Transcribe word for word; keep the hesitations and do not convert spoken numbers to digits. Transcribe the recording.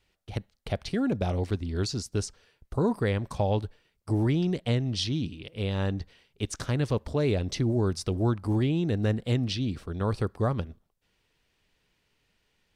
had kept hearing about over the years is this program called Green N G, and it's kind of a play on two words, the word green and then N G for Northrop Grumman.